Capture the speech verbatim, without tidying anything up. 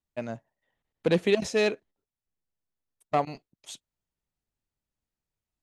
Ana, ¿prefieres ser fam-